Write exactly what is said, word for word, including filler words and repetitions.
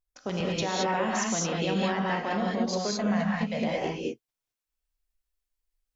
کنید، جو بحث کنید یا مؤدبانه بازخورد منفی بدهید.